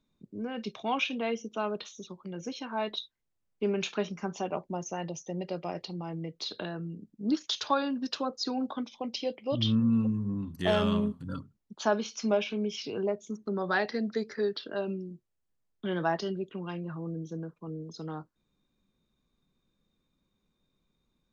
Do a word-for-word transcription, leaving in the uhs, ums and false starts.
ne, die Branche, in der ich jetzt arbeite, das ist auch in der Sicherheit. Dementsprechend kann's halt auch mal sein, dass der Mitarbeiter mal mit, ähm, nicht tollen Situationen konfrontiert wird. Hm, ja, Ähm, ja. jetzt habe ich zum Beispiel mich letztens noch mal weiterentwickelt, ähm, in 'ne Weiterentwicklung reingehauen im Sinne von so 'ner